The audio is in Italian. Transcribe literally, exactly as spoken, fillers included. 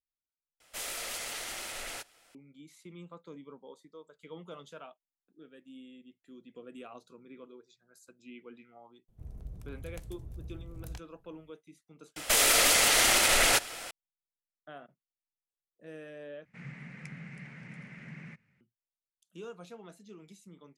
Lunghissimi, fatto di proposito, perché comunque non c'era vedi di più, tipo vedi altro, non mi ricordo questi c'erano i messaggi, quelli nuovi. Presente che tu metti un messaggio troppo lungo e ti spunta scritto. Eh. Eh. Io facevo messaggi lunghissimi con